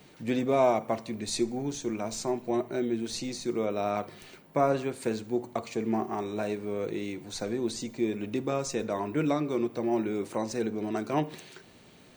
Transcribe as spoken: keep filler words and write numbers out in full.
Djoliba à partir de Ségou sur la cent point un, mais aussi sur la page Facebook actuellement en live. Et vous savez aussi que le débat c'est dans deux langues, notamment le français et le Bamanankan.